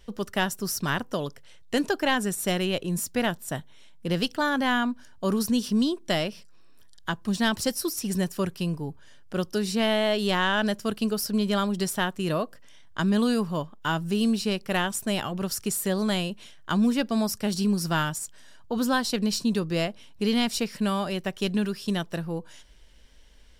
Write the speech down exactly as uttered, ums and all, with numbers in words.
podcastu Smart Talk, tentokrát ze série Inspirace, kde vykládám o různých mýtech a možná předsudcích z networkingu, protože já networking osobně dělám už desátý rok a miluju ho a vím, že je krásný a obrovsky silný a může pomoct každému z vás. Obzvláště v dnešní době, kdy ne všechno je tak jednoduchý na trhu.